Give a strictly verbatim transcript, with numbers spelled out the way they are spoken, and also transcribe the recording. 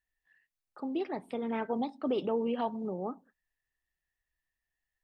Không biết là Selena Gomez có bị đôi hông nữa?